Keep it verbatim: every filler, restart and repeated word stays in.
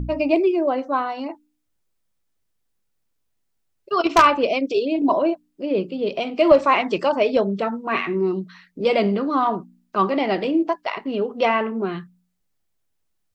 cái cái dính cái wifi á. Cái wifi thì em chỉ mỗi cái gì cái gì em cái wifi em chỉ có thể dùng trong mạng ừ, gia đình đúng không, còn cái này là đến tất cả nhiều quốc gia luôn mà.